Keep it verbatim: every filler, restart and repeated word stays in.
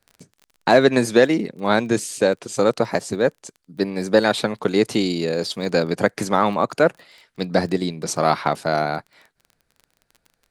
انا بالنسبه لي مهندس اتصالات وحاسبات، بالنسبه لي عشان كليتي اسمه ايه ده بتركز معاهم اكتر. متبهدلين بصراحه. ف